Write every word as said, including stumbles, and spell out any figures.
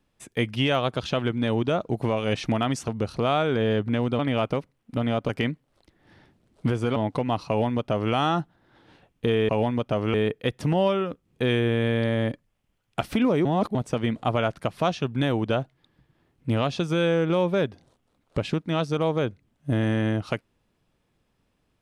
הגיע רק עכשיו לבני יהודה, הוא כבר שמונה משחק בכלל, בני יהודה לא נראה טוב, לא נראה טרקים, וזה לא במקום האחרון בטבלה, האחרון בטבלה, אתמול, אפילו היו רק מצבים, אבל ההתקפה של בני יהודה, נראה שזה לא עובד, פשוט נראה שזה לא עובד.